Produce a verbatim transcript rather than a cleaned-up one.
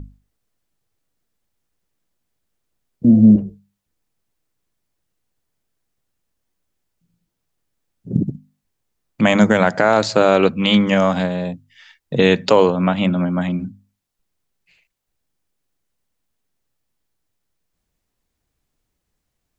Ujú. Imagino que la casa, los niños, eh, eh, todo, imagino, me imagino.